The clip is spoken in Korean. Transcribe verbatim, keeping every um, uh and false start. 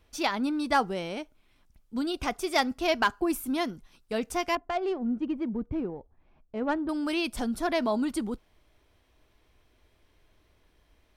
시 아닙니다. 왜? 문이 닫히지 않게 막고 있으면 열차가 빨리 움직이지 못해요. 애완동물이 전철에 머물지 못